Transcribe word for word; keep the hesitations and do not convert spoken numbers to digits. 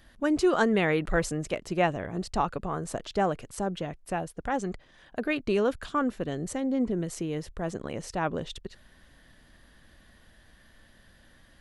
When two unmarried persons get together and talk upon such delicate subjects as the present, a great deal of confidence and intimacy is presently established between